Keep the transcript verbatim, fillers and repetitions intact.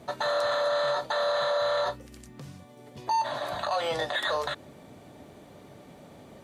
All units code.